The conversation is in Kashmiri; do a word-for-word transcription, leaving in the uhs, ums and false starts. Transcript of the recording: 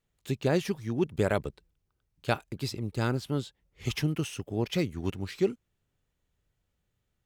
ژٕ کیٛاز چھکھ یوٗت بے ربط؟ کیٛاہ أکس امتحانس منٛز ہیٚچھن تہٕ سکور چھا یوٗت مشکل؟